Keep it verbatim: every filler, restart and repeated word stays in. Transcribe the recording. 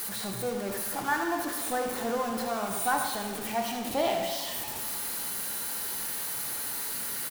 Section physics. Some animals display total internal reflection to catching fish.